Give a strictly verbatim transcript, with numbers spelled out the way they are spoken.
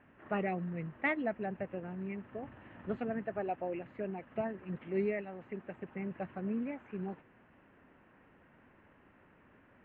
para aumentar la planta de tratamiento, no solamente para la población actual, incluida las doscientas setenta familias, sino